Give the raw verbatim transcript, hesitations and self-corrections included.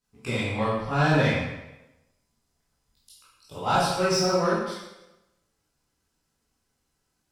Gain more planning. The last place I worked,